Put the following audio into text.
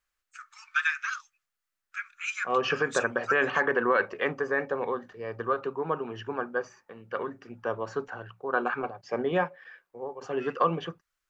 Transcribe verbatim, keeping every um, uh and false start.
اه شوف، انت نبهت لي الحاجه دلوقتي. انت زي انت ما قلت، هي دلوقتي جمل ومش جمل بس. انت قلت انت باصتها الكوره لاحمد عبد السميع وهو بصها لزيد اول ما شفت